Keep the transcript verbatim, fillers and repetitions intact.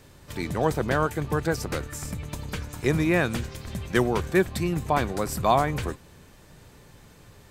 North American participants. In the end, there were fifteen finalists vying for